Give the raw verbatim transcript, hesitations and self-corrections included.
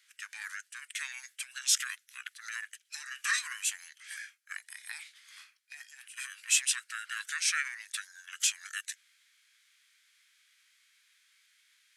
Jag bara ryckte ut kannan, tog en skvätt med lite mjölk. Hörru du, sa han. Jag bara, va? Och, och som sagt, jag kanske gör någonting liksom etik.